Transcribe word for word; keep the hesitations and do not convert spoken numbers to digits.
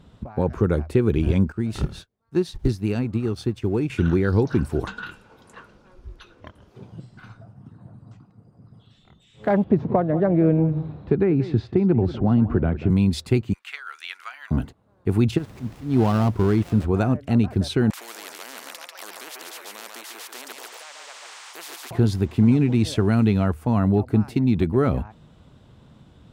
while productivity increases. This is the ideal situation we are hoping for. Today, sustainable swine production means taking care of the environment. If we just continue our operations without any concern for the environment, our business will not be sustainable. This is because the communities surrounding our farm will continue to grow.